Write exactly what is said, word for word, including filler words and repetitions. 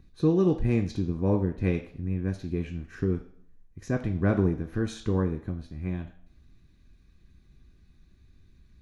So little pains do the vulgar take in the investigation of truth, accepting readily the first story that comes to hand.